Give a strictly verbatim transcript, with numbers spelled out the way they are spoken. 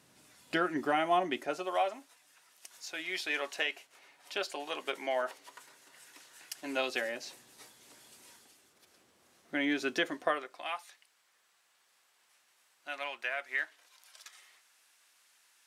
dirt and grime on them because of the rosin. So usually it'll take just a little bit more in those areas. We're going to use a different part of the cloth. A little dab here.